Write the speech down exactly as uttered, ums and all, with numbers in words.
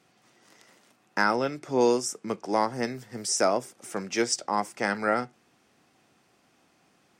Alan pulls McLuhan himself from just off camera.